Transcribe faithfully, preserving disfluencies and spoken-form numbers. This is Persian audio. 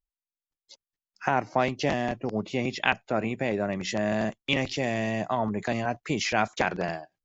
حرفایی که تو قوطی هیچ عطاری پیدا نمیشه اینه که آمریکا اینقدر پیشرفت کرده.